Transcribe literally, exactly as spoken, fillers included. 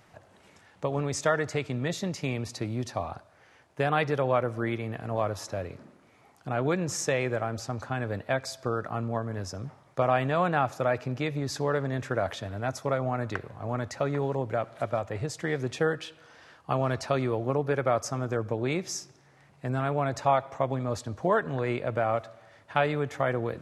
But when we started taking mission teams to Utah, then I did a lot of reading and a lot of study. And I wouldn't say that I'm some kind of an expert on Mormonism, but I know enough that I can give you sort of an introduction, and that's what I want to do. I want to tell you a little bit about the history of the church. I want to tell you a little bit about some of their beliefs, and then I want to talk, probably most importantly, about how you would try to